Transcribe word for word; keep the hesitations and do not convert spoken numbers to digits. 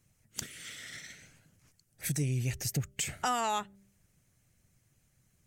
För det är ju jättestort. Ja.